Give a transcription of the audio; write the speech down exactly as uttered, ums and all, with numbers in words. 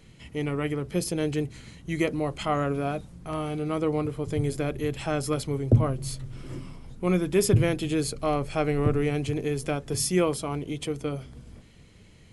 In a regular piston engine, you get more power out of that. Uh, and another wonderful thing is that it has less moving parts. One of the disadvantages of having a rotary engine is that the seals on each of the